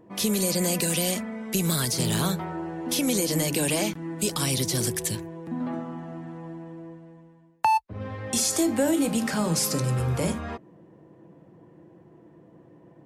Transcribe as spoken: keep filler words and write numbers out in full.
Kimilerine göre bir macera, kimilerine göre bir ayrıcalıktı. İşte böyle bir kaos döneminde